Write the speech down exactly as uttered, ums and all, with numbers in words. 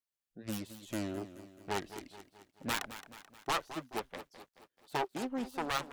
these two races. Now, what's the difference? So Avery Select